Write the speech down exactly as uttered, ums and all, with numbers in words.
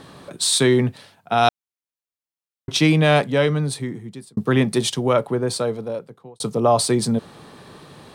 soon. Uh, Gina Yeomans, who, who did some brilliant digital work with us over the, the course of the last season,